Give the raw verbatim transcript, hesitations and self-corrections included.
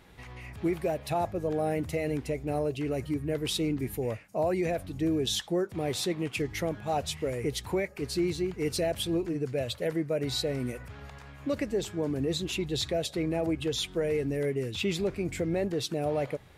We've got top-of-the-line tanning technology like you've never seen before. All you have to do is squirt my signature Trump Hot Spray. It's quick, it's easy, it's absolutely the best. Everybody's saying it. Look at this woman. Isn't she disgusting? Now we just spray and there it is. She's looking tremendous now, like a